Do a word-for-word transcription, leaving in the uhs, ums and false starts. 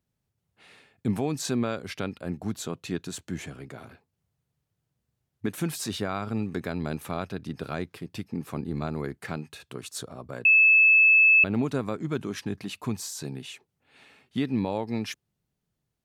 Im Wohnzimmer stand ein gut sortiertes Bücherregal. Mit fünfzig Jahren begann mein Vater, die drei Kritiken von Immanuel Kant durchzuarbeiten. Meine Mutter war überdurchschnittlich kunstsinnig. Jeden Morgen